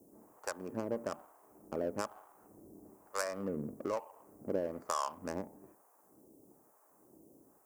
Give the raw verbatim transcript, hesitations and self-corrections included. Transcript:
จะมีค่าเท่ากับอะไรครับแรงหนึ่งลบแรงสองนะฮะ